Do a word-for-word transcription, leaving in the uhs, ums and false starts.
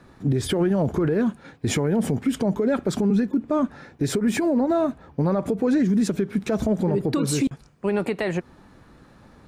des surveillants en colère. Les surveillants sont plus qu'en colère parce qu'on ne nous écoute pas. Des solutions, on en a. On en a proposé. Je vous dis, ça fait plus de quatre ans qu'on en propose. Bruno Kettel, je...